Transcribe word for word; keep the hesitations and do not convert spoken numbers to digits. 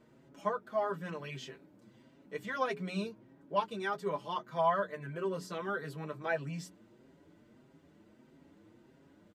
Park car ventilation. If you're like me, walking out to a hot car in the middle of summer is one of my least